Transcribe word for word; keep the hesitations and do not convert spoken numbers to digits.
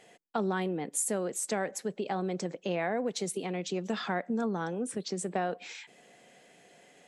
alignments. So it starts with the element of air, which is the energy of the heart and the lungs, which is about